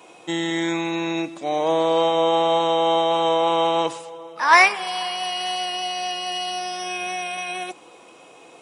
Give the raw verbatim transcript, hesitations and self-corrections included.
قاف